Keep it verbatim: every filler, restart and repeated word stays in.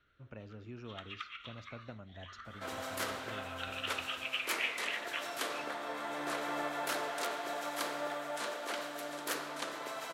empreses i usuaris que han estat demandats per interferir.